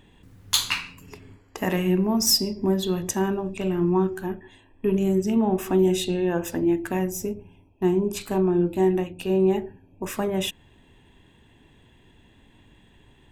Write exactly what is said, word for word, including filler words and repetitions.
Tarehe mosi mwezi wa tano kila mwaka, dunia nzima hufanya sherehe ya wafanyakazi, na nchi kama Uganda, Kenya hufanya